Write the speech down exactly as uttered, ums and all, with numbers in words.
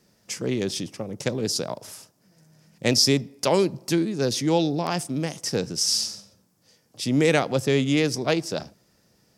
tree as she's trying to kill herself, and said, don't do this, your life matters. She met up with her years later,